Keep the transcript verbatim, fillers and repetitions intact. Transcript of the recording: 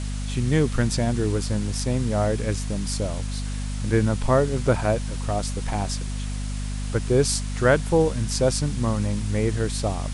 She knew Prince Andrew was in the same yard as themselves, and in a part of the hut across the passage. But this dreadful, incessant moaning made her sob.